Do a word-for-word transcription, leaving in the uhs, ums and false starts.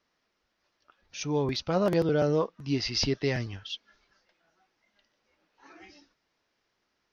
Su obispado había durado diecisiete años.